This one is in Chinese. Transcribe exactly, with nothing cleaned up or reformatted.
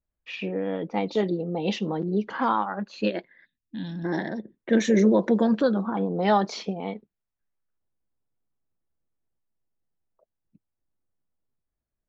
是在这里没什么依靠，而且，嗯，就是如果不工作的话也没有钱。